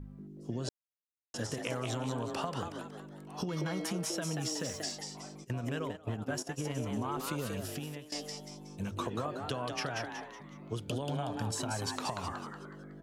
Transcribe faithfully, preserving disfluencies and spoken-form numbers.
who was at the Arizona Republic, who in nineteen seventy-six, in the middle of investigating the mafia in Phoenix, in a corrupt dog track, was blown up inside his car.